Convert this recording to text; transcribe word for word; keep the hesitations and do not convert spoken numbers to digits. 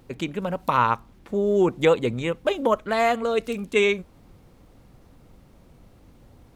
กินขึ้นมาทั้งปากพูดเยอะอย่างนี้ไม่หมดแรงเลยจริงๆ